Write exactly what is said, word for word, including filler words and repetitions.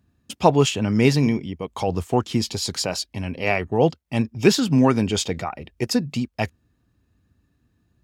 published an amazing new ebook called The Four Keys to Success in an A I World. And this is more than just a guide. It's a deep